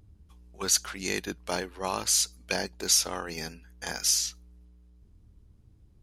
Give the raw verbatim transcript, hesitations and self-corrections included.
was created by Ross Bagdasarian S.